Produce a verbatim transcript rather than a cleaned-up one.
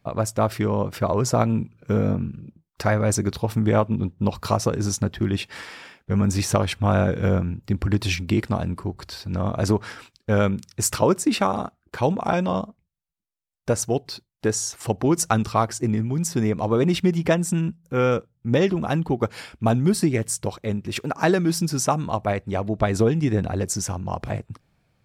was da für, für Aussagen ähm, teilweise getroffen werden. Und noch krasser ist es natürlich, wenn man sich, sag ich mal, ähm, den politischen Gegner anguckt. Ne? Also ähm, es traut sich ja kaum einer, das Wort des Verbotsantrags in den Mund zu nehmen. Aber wenn ich mir die ganzen äh, Meldungen angucke, man müsse jetzt doch endlich und alle müssen zusammenarbeiten. Ja, wobei sollen die denn alle zusammenarbeiten?